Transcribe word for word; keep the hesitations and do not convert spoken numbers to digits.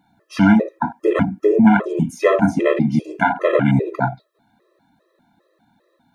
cioè appena appena iniziatasi la rigidità accademica.